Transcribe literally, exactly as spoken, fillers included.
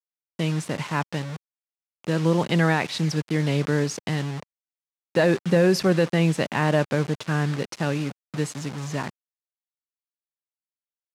things that happen, the little interactions with your neighbors, and th- those were the things that add up over time that tell you this is exactly